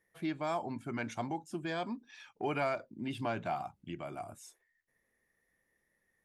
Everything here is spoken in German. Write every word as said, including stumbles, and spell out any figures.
viel war, um für Mensch Hamburg zu werben? Oder nicht mal da, lieber Lars?